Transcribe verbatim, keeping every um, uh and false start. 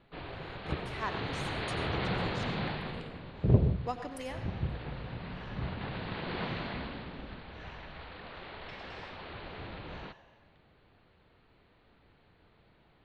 The Catalyst to Education Equity. Welcome, Leah.